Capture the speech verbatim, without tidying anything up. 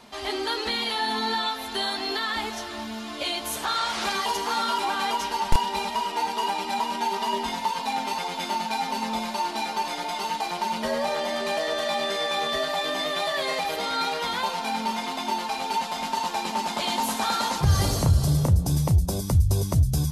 In the middle of the night, it's alright, alright. It's alright.